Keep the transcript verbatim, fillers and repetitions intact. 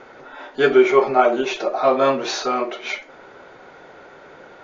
e do jornalista Alan dos Santos.